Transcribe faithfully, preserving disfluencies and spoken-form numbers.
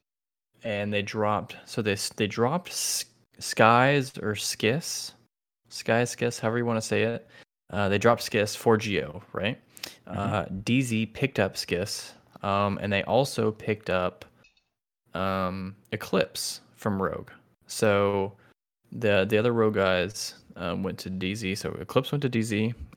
and they dropped. So they they dropped Skies or Skis, Skies Skis, however you want to say it. Uh, they dropped Skis for Geo, right? Mm-hmm. Uh, D Z picked up Skis, um, and they also picked up um, Eclipse from Rogue. So the the other Rogue guys um, went to D Z. So Eclipse went to D Z,